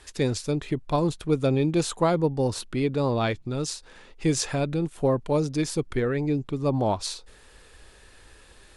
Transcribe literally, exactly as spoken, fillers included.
instant he pounced with an indescribable speed and lightness, his head and forepaws disappearing into the moss.